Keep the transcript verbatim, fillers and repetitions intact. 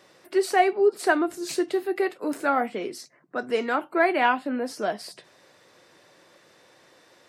Disabled some of the certificate authorities, but they're not greyed out in this list.